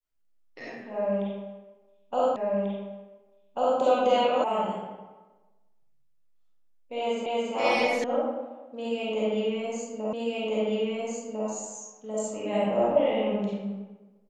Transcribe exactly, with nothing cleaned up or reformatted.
A ver, au- a ver. Autor de Rosana: Pérez Galdós, Miguel Delibes, Los, Miguel Delibes, Los, Los Rivera. Voy a poner el último.